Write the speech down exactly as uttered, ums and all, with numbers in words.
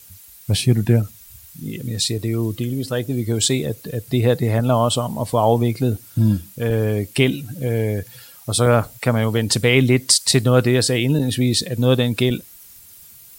Hvad siger du der? Jamen, jeg siger, det er jo delvist rigtigt. Vi kan jo se, at, at det her, det handler også om at få afviklet mm. øh, gæld. Øh, og så kan man jo vende tilbage lidt til noget af det, jeg sagde indledningsvis, at noget af den gæld